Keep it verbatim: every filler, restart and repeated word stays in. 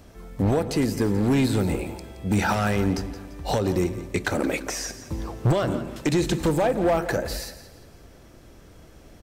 What is the reasoning behind holiday economics? One, it is to provide workers